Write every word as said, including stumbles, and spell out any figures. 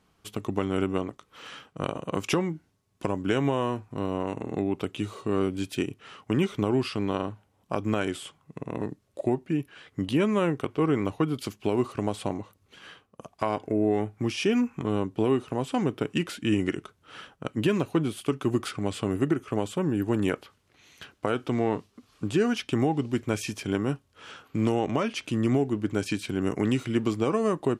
такой больной ребенок. В чем проблема у таких детей? У них нарушена одна из копий гена, который находится в половых хромосомах. А у мужчин половые хромосомы – это X и Y. Ген находится только в X-хромосоме, в Y-хромосоме его нет. Поэтому девочки могут быть носителями, но мальчики не могут быть носителями. У них либо здоровая копия,